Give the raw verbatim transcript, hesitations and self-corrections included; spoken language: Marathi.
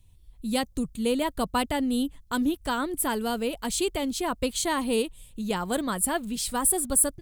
या तुटलेल्या कपाटांनी आम्ही काम चालवावे अशी त्यांची अपेक्षा आहे यावर माझा विश्वासच बसत नाही.